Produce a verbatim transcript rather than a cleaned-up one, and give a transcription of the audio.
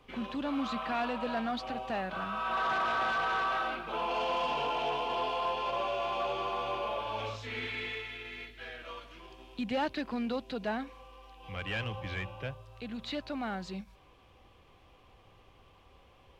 Cultura musicale della nostra terra. Ideato e condotto da Mariano Pisetta e Lucia Tomasi.